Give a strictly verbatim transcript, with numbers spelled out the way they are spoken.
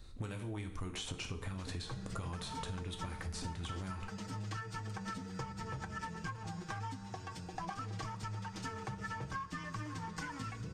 Whenever we approached such localities, the guards turned us back and sent us around.